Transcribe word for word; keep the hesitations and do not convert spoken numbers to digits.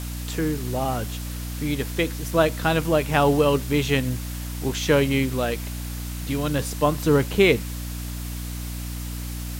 too large for you to fix. It's like kind of like how World Vision will show you, like, do you want to sponsor a kid?